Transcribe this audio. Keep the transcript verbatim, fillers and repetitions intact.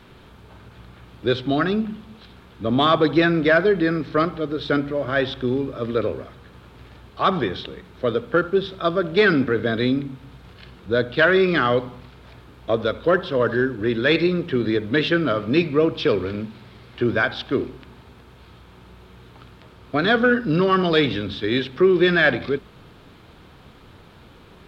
This morning, the mob again gathered in front of the Central High School of Little Rock, obviously for the purpose of again preventing the carrying out of the court's order relating to the admission of Negro children to that school. Whenever normal agencies prove inadequate